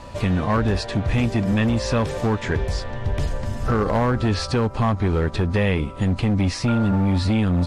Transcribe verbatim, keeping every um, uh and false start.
an artist who painted many self-portraits. Her art is still popular today and can be seen in museums